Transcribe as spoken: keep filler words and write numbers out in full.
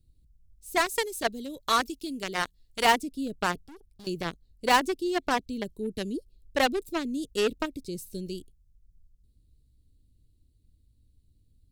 శాసనసభలో ఆధిక్యం గల రాజకీయ పార్టీ లేదా రాజకీయ పార్టీల కూటమి ప్రభుత్వాన్ని ఏర్పాటు చేస్తుంది.